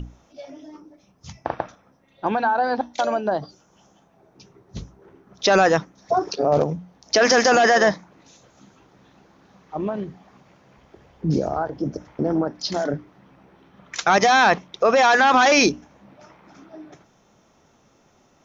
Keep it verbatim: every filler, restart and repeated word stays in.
अमन आ रहा है, मेरे बंदा है। चल आजा, चल चल चल आजा आजा। अमन यार कितने मच्छर। आजा, ओबे आना भाई।